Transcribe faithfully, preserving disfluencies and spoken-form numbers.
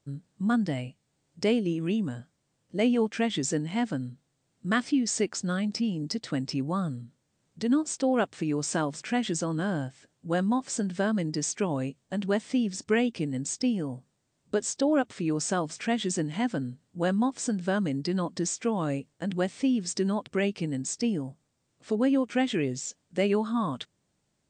Monday. Daily Rhema. Lay your treasures in heaven. Matthew six nineteen to twenty-one. Do not store up for yourselves treasures on earth, where moths and vermin destroy, and where thieves break in and steal. But store up for yourselves treasures in heaven, where moths and vermin do not destroy, and where thieves do not break in and steal. For where your treasure is, there your heart